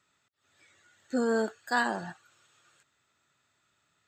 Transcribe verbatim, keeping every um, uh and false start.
bekal